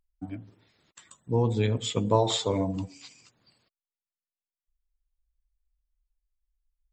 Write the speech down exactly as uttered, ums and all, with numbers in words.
Lūdzu jūsu balsojumu.